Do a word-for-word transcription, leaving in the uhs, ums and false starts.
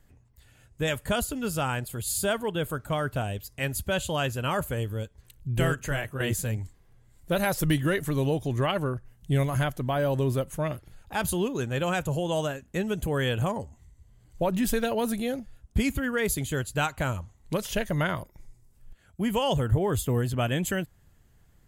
They have custom designs for several different car types and specialize in our favorite, dirt, dirt track, track racing. racing. That has to be great for the local driver. You don't have to buy all those up front. Absolutely, and they don't have to hold all that inventory at home. What did you say that was again? P three racing shirts dot com. Let's check them out. We've all heard horror stories about insurance.